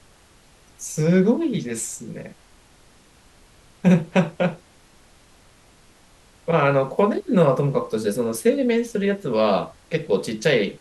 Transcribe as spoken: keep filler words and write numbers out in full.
すごいですね。まあ、あの、こねるのはともかくとして、その製麺するやつは結構ちっちゃい